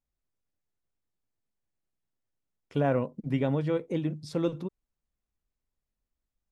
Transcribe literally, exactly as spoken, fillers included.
Claro, digamos yo, el, solo tú,